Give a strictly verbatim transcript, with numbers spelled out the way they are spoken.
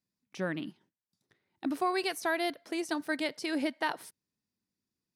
journey. And before we get started, please don't forget to hit that